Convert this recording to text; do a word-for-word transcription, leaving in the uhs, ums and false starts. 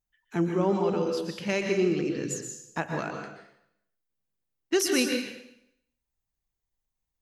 and role models for caregiving leaders at work. This week,